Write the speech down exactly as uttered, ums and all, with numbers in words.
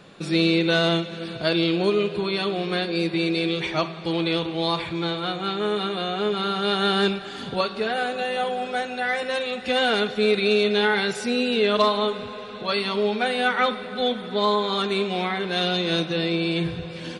الملك يومئذ الحق للرحمن وكان يوما على الكافرين عسيرا ويوم يعض الظالم على يديه